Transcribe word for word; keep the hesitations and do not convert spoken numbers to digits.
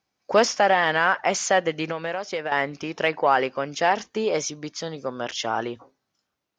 Quest'arena è sede di numerosi eventi tra i quali concerti e esibizioni commerciali.